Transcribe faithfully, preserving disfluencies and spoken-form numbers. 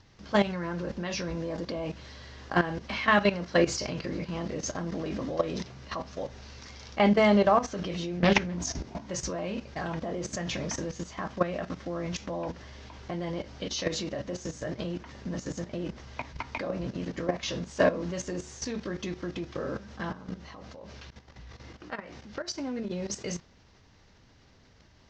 playing around with measuring the other day, um, having a place to anchor your hand is unbelievably helpful. And then it also gives you measurements this way, um, that is centering. So this is halfway of a four inch bulb, and then it, it shows you that this is an eighth and this is an eighth going in either direction. So this is super duper duper um, helpful. All right, the first thing I'm going to use is